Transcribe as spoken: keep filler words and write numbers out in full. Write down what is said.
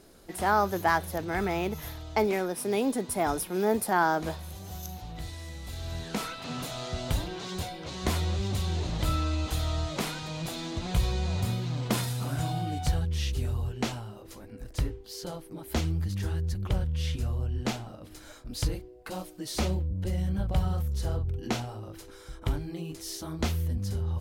Tell the Bathtub Mermaid, and you're listening to Tales from the Tub. I only touched your love when the tips of my fingers tried to clutch your love. I'm sick of this soap in a bathtub, love. I need something to hold.